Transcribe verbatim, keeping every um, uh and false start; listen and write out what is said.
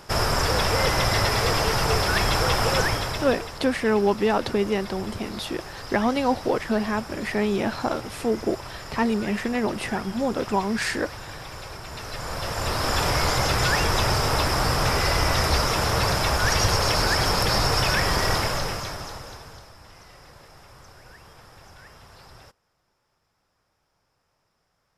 对，就是我比较推荐冬天去。然后那个火车它本身也很复古，它里面是那种全木的装饰。